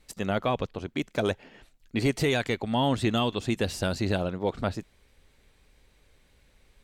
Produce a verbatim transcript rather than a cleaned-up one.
sitten nämä kaupat tosi pitkälle, niin sitten sen jälkeen, kun mä oon siinä autossa itsessään sisällä, niin voiko mä sitten